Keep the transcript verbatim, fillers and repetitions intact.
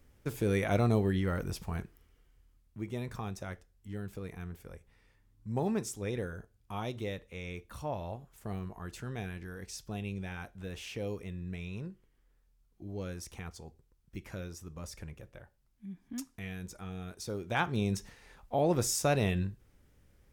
to Philly. I don't know where you are at this point. We get in contact. You're in Philly. I'm in Philly. Moments later, I get a call from our tour manager explaining that the show in Maine was canceled because the bus couldn't get there. Mm-hmm. And uh, so that means all of a sudden